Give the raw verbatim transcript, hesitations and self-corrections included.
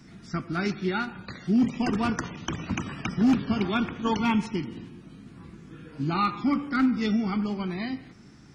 Supply किया food for work food for work programmes के लिए। लाखों टन गेहूं हम लोगों ने